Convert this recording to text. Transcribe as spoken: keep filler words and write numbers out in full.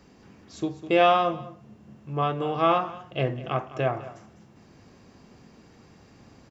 Suppiah Manohar and Atal